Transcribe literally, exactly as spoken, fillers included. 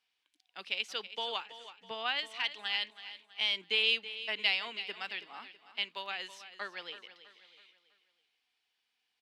Okay, so okay, Boaz. So Boaz. Boaz had land, and they, and Naomi, the mother-in-law, and Boaz are related.